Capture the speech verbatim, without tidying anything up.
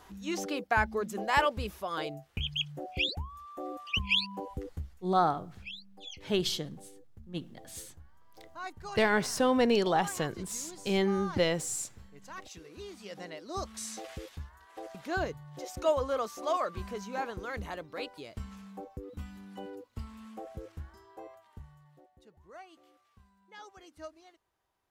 You skate backwards and that'll be fine. Love, patience, meekness. There are so many lessons in this. It's actually easier than it looks. Good. Just go a little slower because you haven't learned how to brake yet. To brake? Nobody told me anything.